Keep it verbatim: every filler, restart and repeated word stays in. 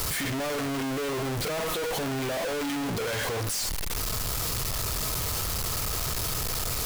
firmarono il loro contratto con la Hollywood Records.